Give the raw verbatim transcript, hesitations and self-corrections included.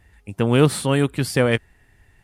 Então eu sonho que o céu é